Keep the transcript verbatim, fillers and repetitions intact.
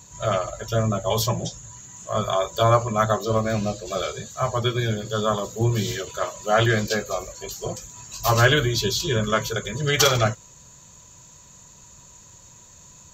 ఎట్లయినా నాకు అవసరము, దాదాపు నా కబ్జాలోనే ఉన్నట్టున్నది అది. ఆ పద్ధతి గజాల భూమి యొక్క వాల్యూ ఎంత అవుతుందో తెలుసుకో, ఆ వాల్యూ తీసేసి రెండు లక్షల కింద మిగతాది నాకు